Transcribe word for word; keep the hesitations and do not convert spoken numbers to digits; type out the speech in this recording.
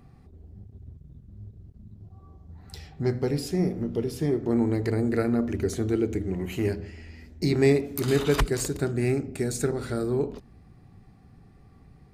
Me parece, me parece, bueno, una gran, gran aplicación de la tecnología. Y me, y me platicaste también que has trabajado